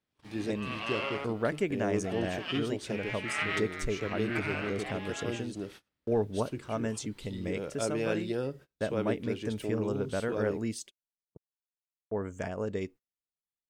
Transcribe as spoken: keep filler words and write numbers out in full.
and recognizing that really kind of helps dictate how you can have those conversations, or what comments you can make to somebody that might make them feel a little bit better, or at least or validate